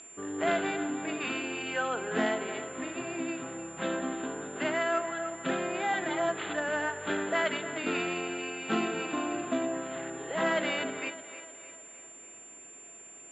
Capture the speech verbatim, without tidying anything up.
Let it be, oh let it be. There will be an answer. Let it be. Let it be.